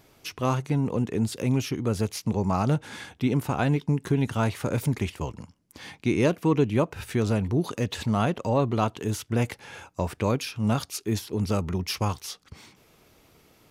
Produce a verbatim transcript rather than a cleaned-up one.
sprachigen und ins Englische übersetzten Romane, die im Vereinigten Königreich veröffentlicht wurden. Geehrt wurde Diop für sein Buch At Night All Blood is Black, auf Deutsch Nachts ist unser Blut schwarz.